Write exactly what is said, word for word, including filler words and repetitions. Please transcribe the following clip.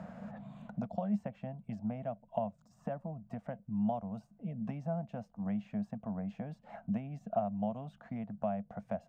The quality section is made up of several different models. These aren't just ratios, simple ratios. These are models created by professors.